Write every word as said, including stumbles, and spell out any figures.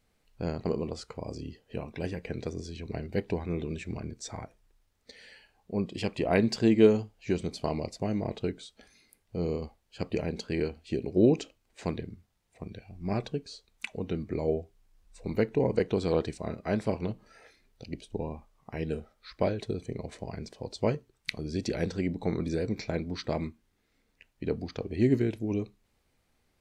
äh, damit man das quasi ja, gleich erkennt, dass es sich um einen Vektor handelt und nicht um eine Zahl. Und ich habe die Einträge, hier ist eine zwei mal zwei Matrix, äh, ich habe die Einträge hier in Rot von, dem, von der Matrix und in Blau vom Vektor. Vektor ist ja relativ einfach, ne? Da gibt es nur eine Spalte, deswegen auch V eins, V zwei. Also ihr seht, die Einträge bekommen immer dieselben kleinen Buchstaben, wie der Buchstabe hier gewählt wurde.